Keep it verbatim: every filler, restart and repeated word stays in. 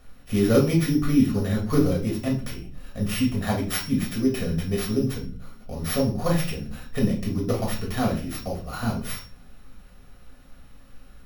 He is only too pleased when her quiver is empty, and she can have excuse to return to Miss Linton on some question connected with the hospitalities of the house.